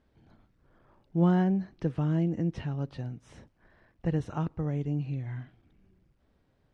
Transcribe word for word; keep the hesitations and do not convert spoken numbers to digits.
one divine intelligence that is operating here.